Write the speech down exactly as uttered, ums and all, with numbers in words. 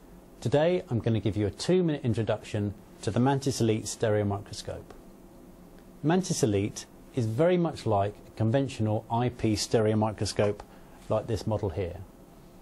Today I'm going to give you a two minute introduction to the Mantis Elite stereo microscope. Mantis Elite is very much like a conventional eyepiece stereo microscope like this model here.